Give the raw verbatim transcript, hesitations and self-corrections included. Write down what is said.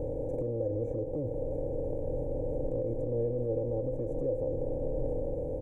Begynner å nærme slutten. Det er ikke noe jeg vil gjøre med det første i hvert fall.